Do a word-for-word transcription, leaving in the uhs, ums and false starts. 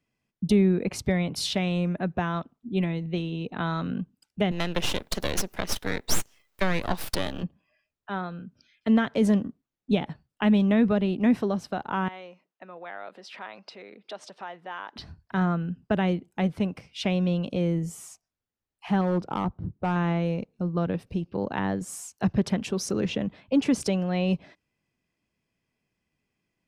do experience shame about, you know, the um, their membership to those oppressed groups very often. Um, and that isn't, yeah, I mean, nobody, no philosopher I am aware of is trying to justify that. Um, but I, I think shaming is held up by a lot of people as a potential solution. Interestingly,